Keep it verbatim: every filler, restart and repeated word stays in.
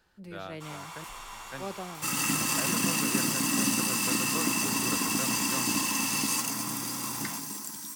движение. Да. Вот оно. Это тоже, я хочу сказать, это тоже культура, когда мы идем